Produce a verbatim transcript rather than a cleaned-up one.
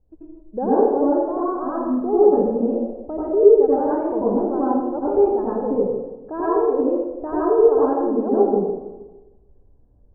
દસ વર્ષમાં આ ગીતો વધીને પચીસ ટકાએ પહોંચવાની અપેક્ષા છે, કારણ કે ચાલુ પાણી નવું